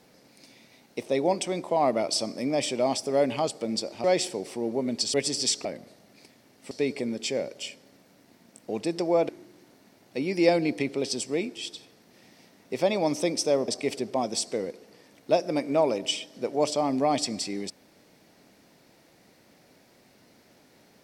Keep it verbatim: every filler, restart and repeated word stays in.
If they want to inquire about something, they should ask their own husbands. It's graceful for a woman to it is disclosed for speak in the church. Or did the word, are you the only people it has reached? If anyone thinks they are gifted by the Spirit, let them acknowledge that what I am writing to you is